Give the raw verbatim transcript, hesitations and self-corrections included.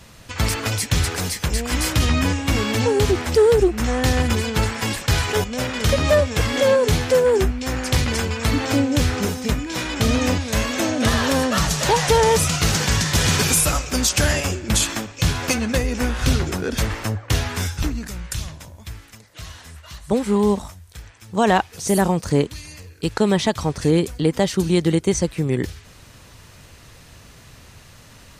Something strange in your neighborhood. Who you gonna call? Bonjour. Voilà, c'est la rentrée. Et comme à chaque rentrée, les tâches oubliées de l'été s'accumulent.